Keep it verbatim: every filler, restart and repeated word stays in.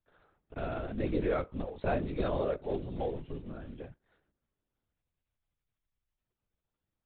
Ee, ne geliyor aklına? Sence genel olarak olumlu mu olumsuz mu önce?